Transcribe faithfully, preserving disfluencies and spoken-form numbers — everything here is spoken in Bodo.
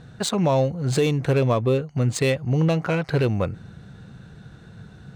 बे समाव जैन धोरोमाबो मोनसे मुंदांखा धोरोममोन।